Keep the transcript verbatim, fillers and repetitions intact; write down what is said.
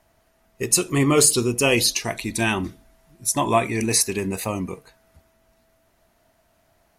It took me most of the day to track you down. It's not like you're listed in the phone book.